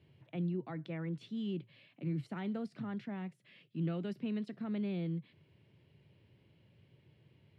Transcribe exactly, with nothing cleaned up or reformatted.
and you are guaranteed, and you've signed those contracts, you know those payments are coming in,